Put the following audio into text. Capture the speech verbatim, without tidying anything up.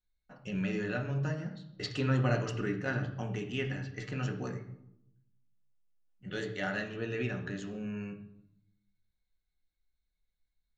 en medio de las montañas, es que no hay para construir casas, aunque quieras, es que no se puede. Entonces, y ahora el nivel de vida, aunque es un...